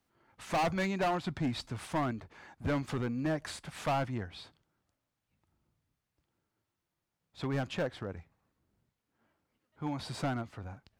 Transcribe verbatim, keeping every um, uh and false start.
five million dollars apiece to fund them for the next five years. So we have checks ready. Who wants to sign up for that?